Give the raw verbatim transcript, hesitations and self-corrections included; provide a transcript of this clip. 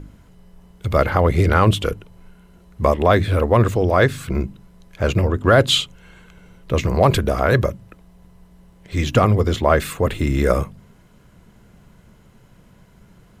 about how he announced it, about life. He's had a wonderful life and has no regrets, doesn't want to die, but he's done with his life what he uh,